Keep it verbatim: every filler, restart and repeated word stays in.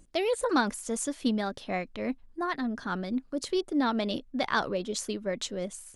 There is amongst us a female character, not uncommon, which we denominate the outrageously virtuous.